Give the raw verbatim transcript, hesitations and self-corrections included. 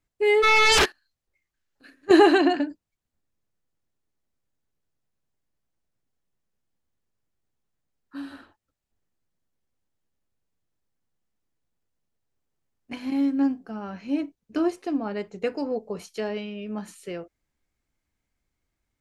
えーえー、なんか、へ、どうしてもあれってデコボコしちゃいますよ。